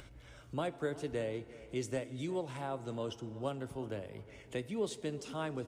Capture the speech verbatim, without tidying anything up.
My prayer today is that you will have the most wonderful day, that you will spend time with